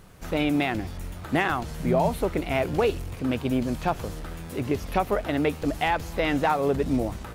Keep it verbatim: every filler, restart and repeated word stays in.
same manner. Now, we also can add weight to make it even tougher. It gets tougher and it makes the ab stands out a little bit more.